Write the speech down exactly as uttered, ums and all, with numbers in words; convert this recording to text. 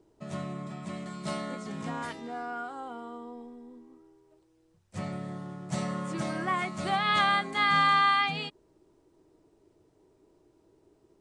Did you not know to light the